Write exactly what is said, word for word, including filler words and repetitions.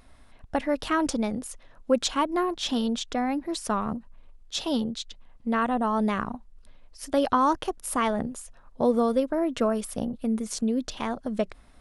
But her countenance, which had not changed during her song, changed not at all now. So they all kept silence, although they were rejoicing in this new tale of victory.